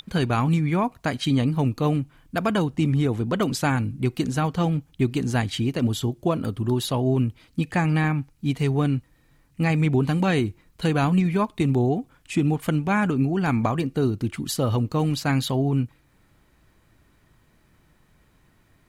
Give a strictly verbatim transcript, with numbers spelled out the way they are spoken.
Thời báo New York tại chi nhánh Hồng Kông đã bắt đầu tìm hiểu về bất động sản, điều kiện giao thông, điều kiện giải trí tại một số quận ở thủ đô Seoul như Kang Nam, Itaewon. Ngày mười bốn tháng bảy, Thời báo New York tuyên bố chuyển một phần ba đội ngũ làm báo điện tử từ trụ sở Hồng Kông sang Seoul.